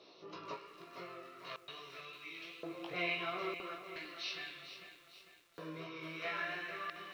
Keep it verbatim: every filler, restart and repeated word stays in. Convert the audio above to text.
Pay no attention to me.